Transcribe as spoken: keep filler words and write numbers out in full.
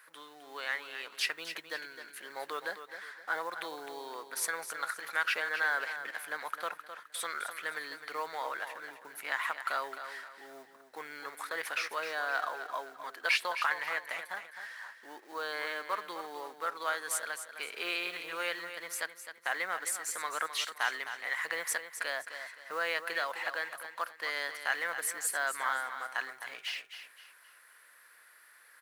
برضو يعني متشابهين جدا في الموضوع ده. انا برضو بس انا ممكن اختلف معاك شويه ان انا بحب الافلام اكتر، خصوصا الافلام الدراما او الافلام اللي بيكون فيها حبكه و... وبتكون مختلفه شويه او او ما تقدرش تتوقع النهايه بتاعتها. وبرضو برضو عايز اسالك ايه الهوايه اللي انت نفسك تتعلمها بس لسه ما جربتش تتعلمها؟ يعني حاجه نفسك هوايه كده او حاجه انت فكرت تتعلمها بس لسه ما ما اتعلمتهاش.